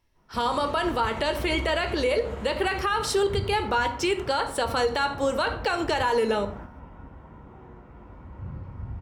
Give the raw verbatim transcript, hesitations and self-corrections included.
हम अपन वाटर फिल्टरक लेल रखरखाव शुल्ककेँ बातचीत कऽ सफलतापूर्वक कम करा लेलहुँ।